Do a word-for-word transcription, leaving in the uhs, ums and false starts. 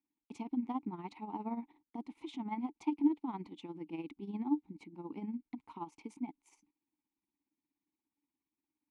It happened that night, however, that the fisherman had taken advantage of the gate being open to go in and cast his nets.